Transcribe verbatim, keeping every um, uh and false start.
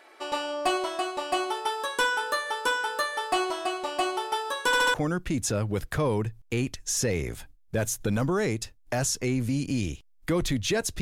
Corner Pizza with code eight save. That's the number eight, S A V E. Go to Jets